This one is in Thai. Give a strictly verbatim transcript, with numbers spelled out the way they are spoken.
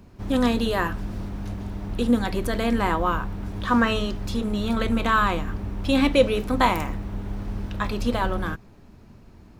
ยังไงดีอ่ะอีกหนึ่งอาทิตย์จะเล่นแล้วอ่ะทำไมทีมนี้ยังเล่นไม่ได้อ่ะพี่ให้ไปบรีฟตั้งแต่อาทิตย์ที่แล้วแล้วนะ